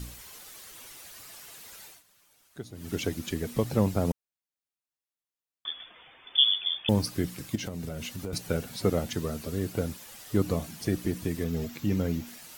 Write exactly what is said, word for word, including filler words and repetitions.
Köszönjük a segítséget Patreon támogatóknak. Conscript, Kis András, Dexter, Szörácsi Bálta Réten, Joda, cé pé té Genyó, Kínai,